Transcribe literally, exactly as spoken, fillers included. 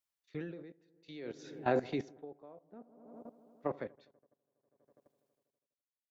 filled with tears as he spoke of the prophet.